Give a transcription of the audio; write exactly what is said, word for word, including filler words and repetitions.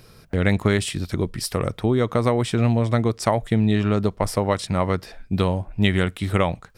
rękojeści do tego pistoletu i okazało się, że można go całkiem nieźle dopasować nawet do niewielkich rąk.